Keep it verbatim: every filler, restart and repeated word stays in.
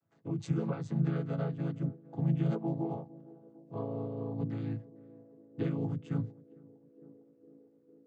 뭐 지금 말씀드려야 되나 아주 좀 고민 좀 해보고 어 내일 내일 오후쯤